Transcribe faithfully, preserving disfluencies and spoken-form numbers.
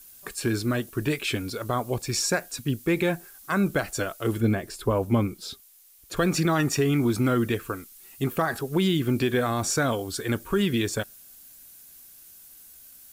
Marketers make predictions about what is set to be bigger and better over the next twelve months. twenty nineteen was no different. In fact, we even did it ourselves in a previous episode.